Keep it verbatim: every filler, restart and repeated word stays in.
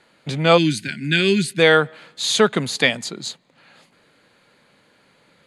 knows them, knows their circumstances.